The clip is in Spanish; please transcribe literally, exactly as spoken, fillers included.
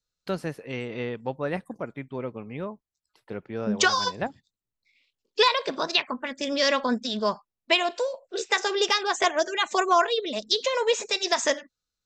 Entonces, eh, eh, ¿vos podrías compartir tu oro conmigo? Si te lo pido de Yo, buena manera. claro que podría compartir mi oro contigo, pero tú me estás obligando a hacerlo de una forma horrible y yo no hubiese tenido hacer,